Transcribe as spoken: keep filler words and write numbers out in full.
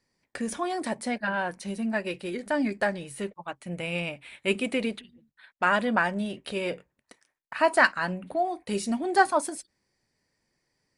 그 성향 자체가 제 생각에 이렇게 일장일단이 있을 것 같은데, 애기들이 좀 말을 많이 이렇게 하지 않고 대신 혼자서 스스로